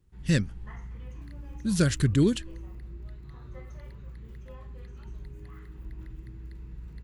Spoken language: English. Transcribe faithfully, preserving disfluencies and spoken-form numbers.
Him. That could do it.